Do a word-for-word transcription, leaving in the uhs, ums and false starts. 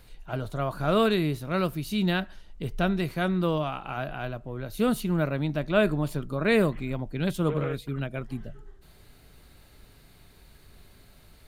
a los trabajadores y de cerrar la oficina, están dejando a, a, a la población sin una herramienta clave como es el correo, que digamos que no es solo para recibir una cartita.